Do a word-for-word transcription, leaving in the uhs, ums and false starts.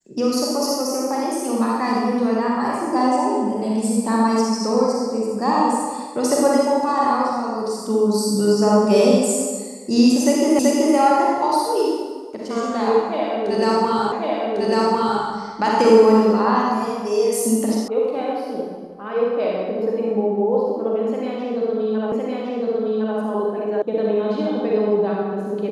E eu, se eu fosse você, eu faria assim, eu marcaria de olhar mais lugares ainda, né? Visitar mais uns dois ou três lugares, para você poder comparar os valores dos, dos aluguéis. E se você quiser, se você quiser, eu até posso ir para te Ah, eu ajudar, quero para dar ir. uma, para dar uma, bater o olho lá, né? Ver assim, pra... Eu quero sim. Ah, eu quero, porque você tem um bom gosto, pelo menos você me ajuda também em relação, você me ajuda também em relação à localização, porque também não adianta pegar um lugar muito assim, que